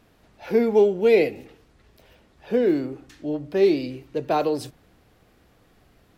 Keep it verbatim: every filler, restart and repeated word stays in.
Who will win? Who will be the battle's